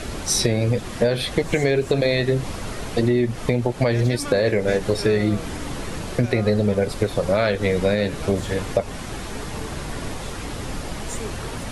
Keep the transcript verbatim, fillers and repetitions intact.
Sim, eu acho que o primeiro também ele, ele tem um pouco mais de mistério, né? Você ir entendendo melhor os personagens, né? Tipo, de, tá.